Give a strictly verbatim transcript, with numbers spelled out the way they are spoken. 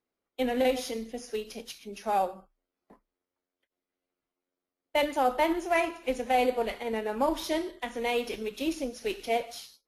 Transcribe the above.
inhalation for sweet itch control. Benzoyl benzoate is available in an emulsion as an aid in reducing sweet itch,